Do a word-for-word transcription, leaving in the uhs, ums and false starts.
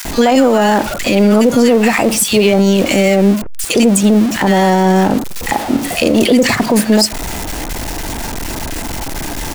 والله هو يعني من وجهة نظري في حاجات كتير، يعني قلة دين، أنا يعني قلة تحكم في النفس